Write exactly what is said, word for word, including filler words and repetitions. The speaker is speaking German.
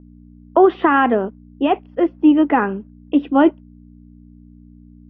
Oh schade, jetzt ist sie gegangen. Ich wollte